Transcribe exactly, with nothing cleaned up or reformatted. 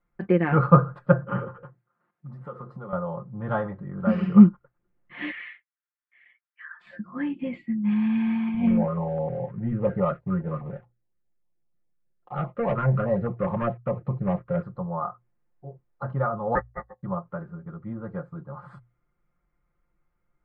お寺。実はそっちのがあの狙い目というライブでは。すごいですね。もうあの、ビーズだけは続いてますね。あとはなんかね、ちょっとハマった時もあったら、ちょっともう、お、諦めの終わった時もあったりするけど、ビーズだけは続いてます。